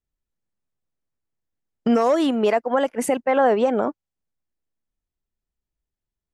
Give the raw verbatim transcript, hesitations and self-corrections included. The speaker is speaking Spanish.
No, y mira cómo le crece el pelo de bien, ¿no?